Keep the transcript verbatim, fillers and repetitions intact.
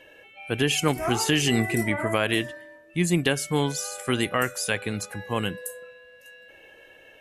Additional precision can be provided using decimals for the arcseconds component.